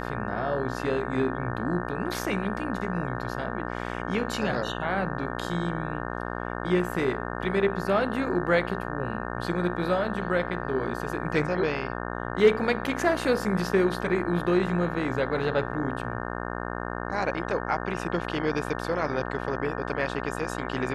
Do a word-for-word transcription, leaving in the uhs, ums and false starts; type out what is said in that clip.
final, se ia, ia em dupla, não sei, não entendi muito, sabe? E eu tinha uhum. achado que ia ser primeiro episódio, o Bracket um, o segundo episódio, o Bracket dois, você entendeu? Eu também. E aí, como é que, que você achou, assim, de ser os, três, os dois de uma vez, agora já vai pro último? Cara, então, a princípio eu fiquei meio decepcionado, né? Porque eu falei, eu também achei que ia ser assim, que eles